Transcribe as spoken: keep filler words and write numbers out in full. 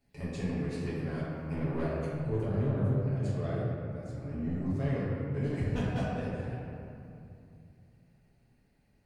tension which they cannot interact with our hair. That's right. That's an unusual thing. But anyway.